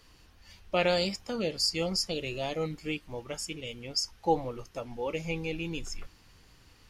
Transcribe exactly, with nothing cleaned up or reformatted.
Para esta versión se agregaron ritmos brasileños como los tambores en el inicio.